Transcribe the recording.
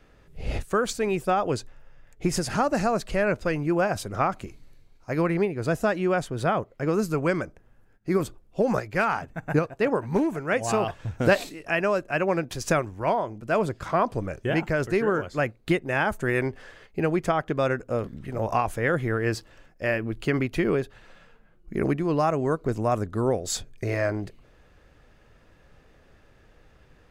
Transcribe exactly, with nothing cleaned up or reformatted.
First thing he thought was, he says, how the hell is Canada playing U S in hockey? I go, what do you mean? He goes, I thought U S was out. I go, this is the women. He goes, oh my God. You know, they were moving, right? Wow. So that I know I don't want it to sound wrong, but that was a compliment yeah, because they sure were like getting after it. And, you know, we talked about it, uh, you know, off air here is, and with Kimby too, is, you know, we do a lot of work with a lot of the girls. And